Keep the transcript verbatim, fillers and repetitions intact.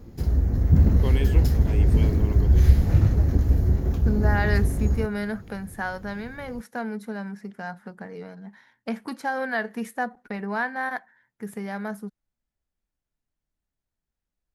Con eso, ahí fue donde lo encontré. Claro, el sitio menos pensado. También me gusta mucho la música afrocaribeña. He escuchado una artista peruana que se llama